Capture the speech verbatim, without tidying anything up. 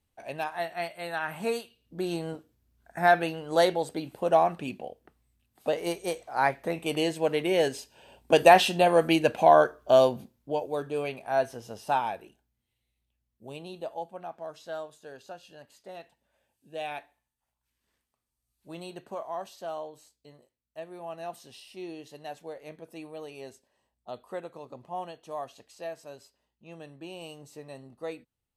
And I, I and I hate being having labels be put on people, but it, it I think it is what it is. But that should never be the part of what we're doing as a society. We need to open up ourselves to such an extent that we need to put ourselves in everyone else's shoes, and that's where empathy really is a critical component to our success as human beings and in great